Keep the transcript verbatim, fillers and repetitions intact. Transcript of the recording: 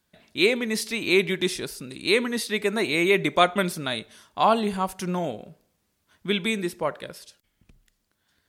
ఏ ministry ఏ duties చేస్తుంది, ఏ ministry కింద ఏ ఏ departments ఉన్నాయి, all you have to know will be in this podcast.